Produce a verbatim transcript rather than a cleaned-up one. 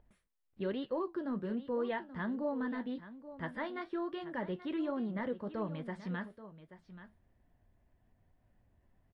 より多くの文法や単語を学び、多彩な表現ができるようになることを目指します。